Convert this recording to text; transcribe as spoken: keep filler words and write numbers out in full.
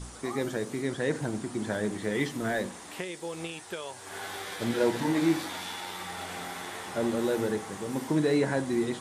في كده مش هي... في كده مش هيفهم، في كده مش هي... مش هيعيش معاك. اما لو كوميدي الله يبارك لك، اما الكوميدي اي حد بيعيش